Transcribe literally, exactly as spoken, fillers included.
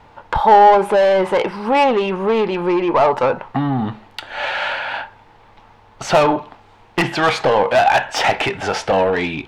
pauses. It's really, really, really well done. Mm. So, is there a story? I take it there's a story